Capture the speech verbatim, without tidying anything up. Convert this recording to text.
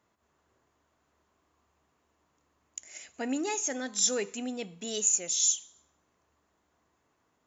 поменяйся на джой ты меня бесишь